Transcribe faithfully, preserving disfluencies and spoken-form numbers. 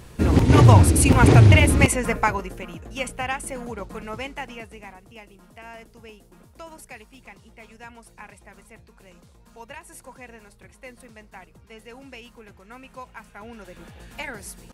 No, no dos, sino hasta tres meses de pago diferido. Y estarás seguro con noventa días de garantía limitada de tu vehículo. Todos califican y te ayudamos a restablecer tu crédito. Podrás escoger de nuestro extenso inventario, desde un vehículo económico hasta uno de lujo. Aerospeed.